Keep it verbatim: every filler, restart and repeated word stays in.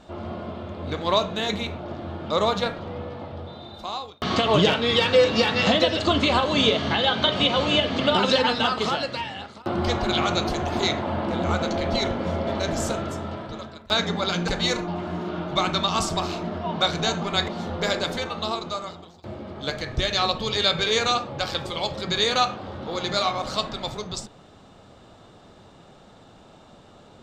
لمراد ناجي. روجر فاول كروجر. يعني يعني يعني هنا بتكون في هويه، على الاقل في هويه تلاعب خالد. كثر العدد في الدحيل، العدد كثير من نادي السد. ناجم ولا كبير بعدما اصبح بغداد مناجم بهدفين النهارده رغم لكن تاني على طول الى بريرا، دخل في العمق. بريرا هو اللي بيلعب على الخط المفروض بس